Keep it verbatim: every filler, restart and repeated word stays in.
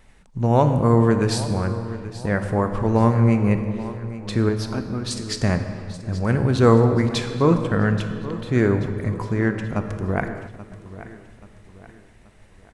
long over this one, therefore prolonging it to its utmost extent. And when it was over, we both turned to and cleared up the wreck.